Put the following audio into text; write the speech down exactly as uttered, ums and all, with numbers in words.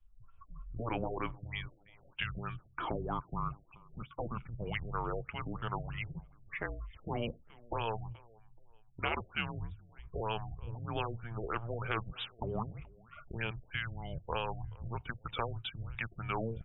what a lot of these students, co-workers, there's other people we interact with are going to read. So, um, not assume, um, realizing that everyone has a story, and to, um, really take the time to get to know